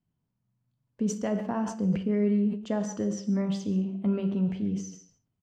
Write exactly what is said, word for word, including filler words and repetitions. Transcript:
Be steadfast in purity, justice, mercy, and making peace.